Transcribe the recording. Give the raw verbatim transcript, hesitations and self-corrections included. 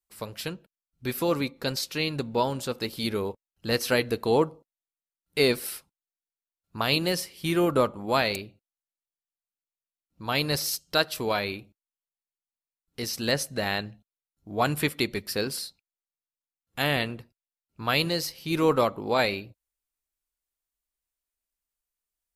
function. Before we constrain the bounds of the hero, let's write the code. If minus hero.y minus touchY is less than one hundred fifty pixels and minus hero.y